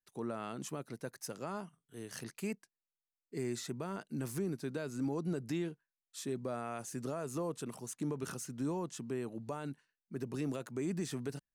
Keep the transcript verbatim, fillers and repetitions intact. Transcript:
את כל ה... נשמע הקלטה קצרה, חלקית, שבה נבין, אתה יודע, זה מאוד נדיר שבסדרה הזאת, שאנחנו עוסקים בה בחסידויות, שברובן מדברים רק ביידיש, ובטח